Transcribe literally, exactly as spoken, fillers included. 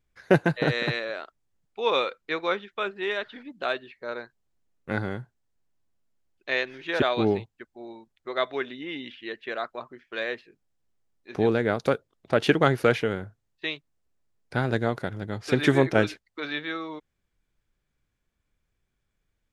É, pô, eu gosto de fazer atividades, cara. Aham. É, no geral, assim, Tipo, tipo, jogar boliche, atirar com arco e flecha. pô, Exemplo. legal. Tu, tu atira com arco e flecha? Sim. Tá, legal, cara, legal. Sempre tive Inclusive, inclusive, vontade. inclusive